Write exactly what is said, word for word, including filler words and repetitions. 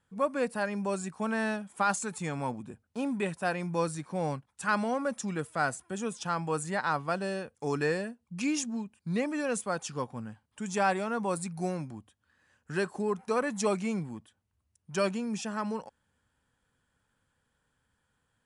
با بهترین بازیکن فصل تیم ما بوده. این بهترین بازیکن تمام طول فصل به جز چند بازی اول اوله گیج بود، نمیدونست باید چیکار کنه، تو جریان بازی گم بود، رکورددار جاگینگ بود. جاگینگ میشه همون